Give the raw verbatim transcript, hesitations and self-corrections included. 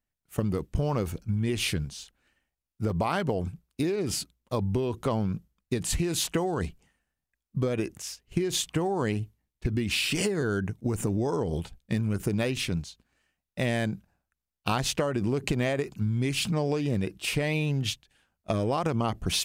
from the point of missions. The Bible is a book on, it's his story, but it's his story to be shared with the world and with the nations. And I started looking at it missionally, and it changed a lot of my perspective.